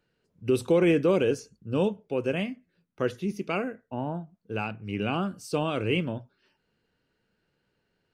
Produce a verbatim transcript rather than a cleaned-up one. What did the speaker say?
Los corredores no podrán participar en la Milán-San Remo